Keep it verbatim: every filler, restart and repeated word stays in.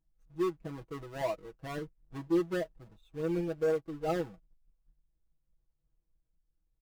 jig coming through the water, okay? We did that for the swimming abilities only.